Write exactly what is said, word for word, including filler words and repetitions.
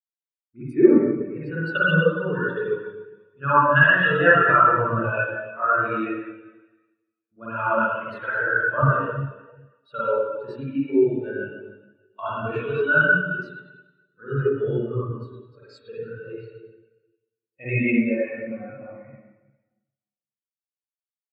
Me too. It's something to look forward to. You know, and I actually have a couple of them that I've already went out on Kickstarter and funded. So to see people then unwishlist them, it's really a bold move. It's like spit in the face. Any games that